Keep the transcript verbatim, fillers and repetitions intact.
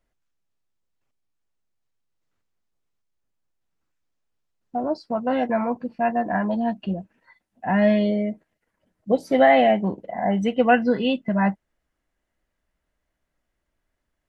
خلاص والله انا ممكن فعلا اعملها كده. آه، بصي بقى يعني عايزاكي برضو ايه تبعت.